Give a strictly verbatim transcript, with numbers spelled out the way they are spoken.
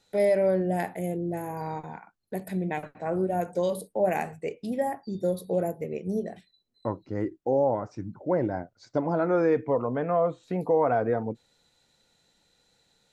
pero la, eh, la, la caminata dura dos horas de ida y dos horas de venida. Ok, oh, si juela. Estamos hablando de por lo menos cinco horas, digamos.